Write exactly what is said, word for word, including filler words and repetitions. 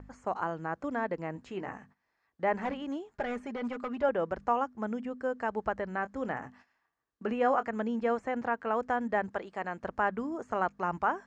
soal Natuna dengan Cina. Dan hari ini Presiden Joko Widodo bertolak menuju ke Kabupaten Natuna. Beliau akan meninjau sentra kelautan dan perikanan terpadu Selat Lampa